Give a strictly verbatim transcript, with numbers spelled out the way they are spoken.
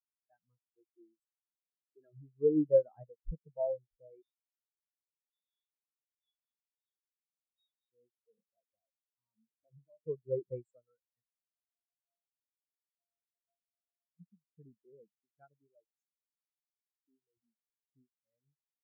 that much of a boost. You know, he's really there to either put the ball in place. Very cool, that guy. Um, and he's also a great base runner. I think he's pretty big. He's got to be like two, maybe two ten.